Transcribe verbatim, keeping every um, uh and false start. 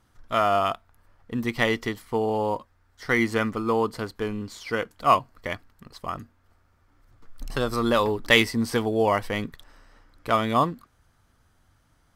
uh, indicated for treason. The Lords has been stripped. Oh, okay, that's fine. So there's a little Dacian civil war, I think, going on.